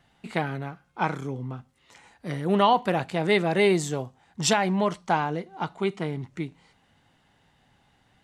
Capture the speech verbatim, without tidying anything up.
a Roma. Eh, un'opera che aveva reso già immortale a quei tempi